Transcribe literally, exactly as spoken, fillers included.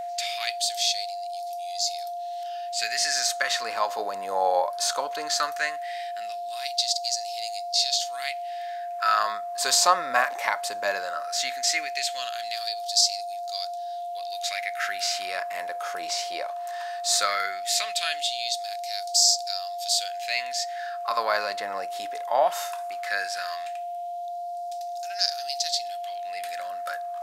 types of shading that you can use here. So this is especially helpful when you're sculpting something and the light just isn't hitting it just right. Um, so some matte caps are better than others. So you can see with this one, I'm now able to see that we've got what looks like a crease here and a crease here. So sometimes you use matte caps um, for certain things. Otherwise, I generally keep it off because, um, I don't know, I mean, it's actually no problem leaving it on, but